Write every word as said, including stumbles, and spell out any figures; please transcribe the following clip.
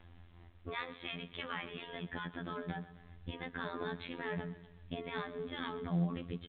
ഞാൻ ശരിക്ക് വരിയിൽ നിൽക്കാത്തതുകൊണ്ട് ഇന്ന് കാമാക്ഷി മാഡം എന്നെ അഞ്ച് റൗണ്ട് ഓടിപ്പിച്ചു.